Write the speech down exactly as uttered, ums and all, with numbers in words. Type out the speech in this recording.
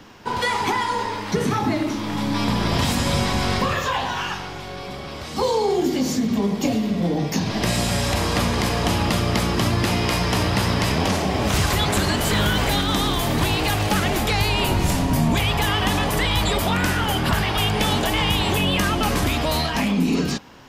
What the hell just happened? Who's this little daywalker?